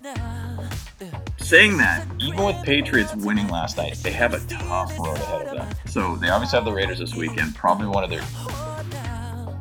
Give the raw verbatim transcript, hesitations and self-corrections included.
Saying that, even with Patriots winning last night, they have a tough road ahead of them. So they obviously have the Raiders this weekend, probably one of their